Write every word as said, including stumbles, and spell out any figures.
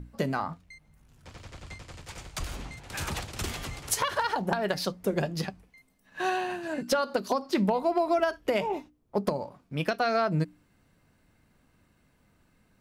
ってんな。ちゃあ、ダメだ、ショットガンじゃ。ちょっとこっちボコボコだって。おっと、味方がぬ、